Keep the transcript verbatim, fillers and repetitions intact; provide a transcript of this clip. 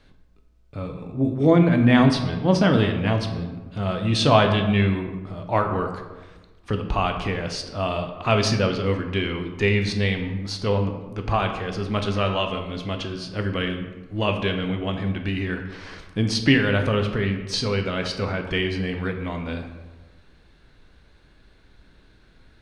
uh, one announcement. Well, it's not really an announcement. Uh, you saw I did new uh, artwork for the podcast. Uh, obviously, that was overdue. Dave's name is still on the, the podcast. As much as I love him, as much as everybody loved him, and we want him to be here in spirit, I thought it was pretty silly that I still had Dave's name written on the